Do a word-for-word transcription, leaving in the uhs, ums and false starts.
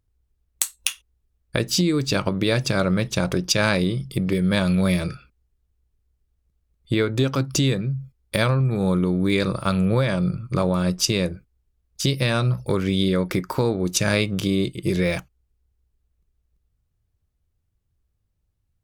Aci ocako biacara me cato cai I dwe me angwen. I odiko tin en onwongo luwil angwen lawang acel ci en oryeyo kikopo cai gi I rek.